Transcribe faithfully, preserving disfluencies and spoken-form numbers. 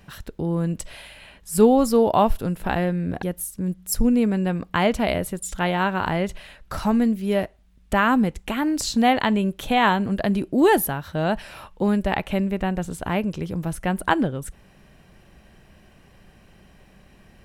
Und so, so oft und vor allem jetzt mit zunehmendem Alter, er ist jetzt drei Jahre alt, kommen wir damit ganz schnell an den Kern und an die Ursache und da erkennen wir dann, dass es eigentlich um was ganz anderes geht.